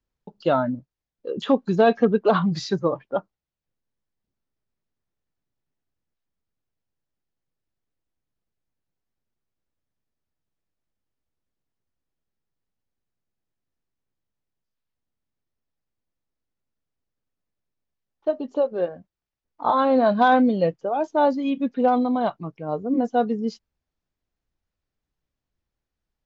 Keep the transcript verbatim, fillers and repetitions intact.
Yok yani. E, Çok güzel kazıklanmışız orada. Tabii tabii. Aynen, her millette var. Sadece iyi bir planlama yapmak lazım. Mesela biz işte